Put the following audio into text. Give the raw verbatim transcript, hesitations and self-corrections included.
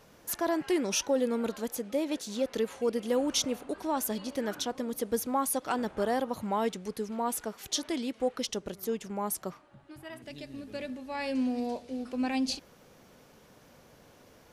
З карантину у школі номер двадцять дев'ять є три входи для учнів. У класах діти навчатимуться без масок, а на перервах мають бути в масках. Вчителі поки що працюють в масках. Ну, зараз, так як ми перебуваємо у помаранчевій